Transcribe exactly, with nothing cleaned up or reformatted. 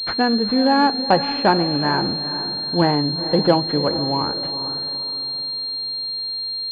them to do that by shunning them when they don't do what you want.